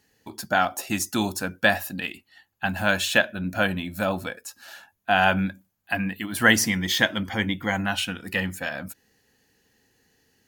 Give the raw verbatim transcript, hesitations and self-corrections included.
talked about his daughter Bethany and her Shetland pony Velvet. Um, and it was racing in the Shetland Pony Grand National at the Game Fair.